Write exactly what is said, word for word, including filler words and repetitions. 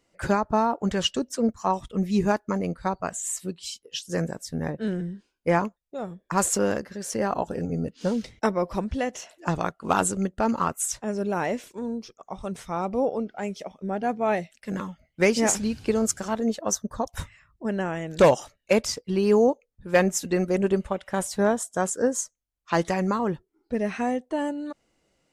Körper Unterstützung braucht und wie hört man den Körper, es ist wirklich sensationell. Mhm. Ja? Ja. Hast du, kriegst du ja auch irgendwie mit, ne? Aber komplett. Aber quasi mit beim Arzt. Also live und auch in Farbe und eigentlich auch immer dabei. Genau. Welches ja. Lied geht uns gerade nicht aus dem Kopf? Oh nein. Doch. Ed Leo, wenn du den, wenn du den Podcast hörst, das ist Halt dein Maul. Bitte halt dein Maul.